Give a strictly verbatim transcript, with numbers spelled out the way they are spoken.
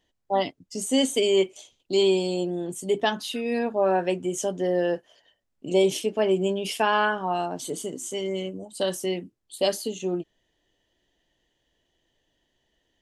Ouais. Tu sais, c'est les, mmh, c'est des peintures euh, avec des sortes de. Il avait fait quoi, les nénuphars. euh, c'est c'est- c'est- bon, c'est assez, c'est assez joli.